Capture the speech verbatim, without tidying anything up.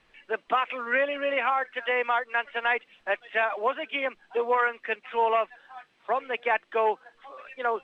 The battle really, really hard today, Martin, and tonight it uh, was a game they were in control of from the get-go. You know,